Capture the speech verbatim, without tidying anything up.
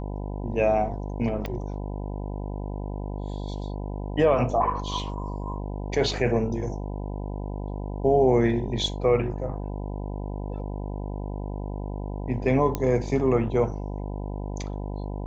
Ya me olvido. Y avanzamos. ¿Qué es gerundio? Uy, histórica. Y tengo que decirlo yo.